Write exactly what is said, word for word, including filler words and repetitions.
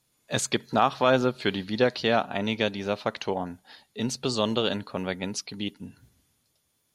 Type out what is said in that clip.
Es gibt Nachweise für die Wiederkehr einiger dieser Faktoren, insbesondere in Konvergenzgebieten.